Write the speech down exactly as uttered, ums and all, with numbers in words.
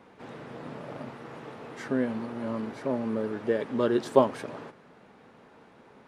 trim around the trolling motor deck, but it's functional.